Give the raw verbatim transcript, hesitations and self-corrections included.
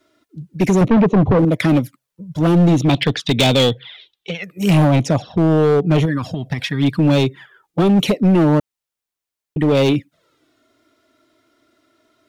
because I think it's important to kind of blend these metrics together. It, you know, it's a whole, measuring a whole picture. You can weigh one kitten or to weigh